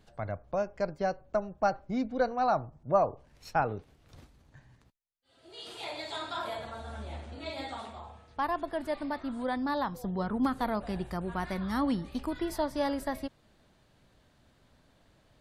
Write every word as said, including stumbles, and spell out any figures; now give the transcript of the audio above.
pada pekerja tempat hiburan malam. Wow, salut. Para pekerja tempat hiburan malam sebuah rumah karaoke di Kabupaten Ngawi ikuti sosialisasi